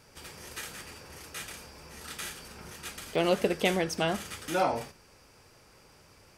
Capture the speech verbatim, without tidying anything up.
Do you want to look at the camera and smile? No.